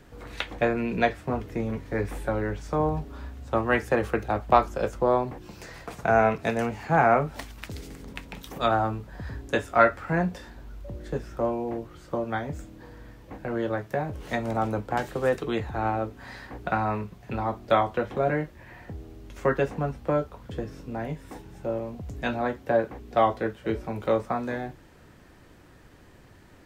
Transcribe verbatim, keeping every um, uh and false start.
And next month's theme is Sell Your Soul. So I'm very excited for that box as well. Um, and then we have um, this art print, which is so, so nice. I really like that. And then on the back of it, we have um, an the author's letter for this month's book, which is nice. So, and I like that the author drew some ghosts on there.